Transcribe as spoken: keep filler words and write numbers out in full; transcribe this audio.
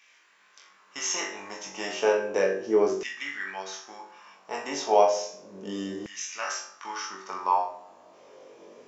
He said in mitigation that he was deeply remorseful and this was be his last push with the law.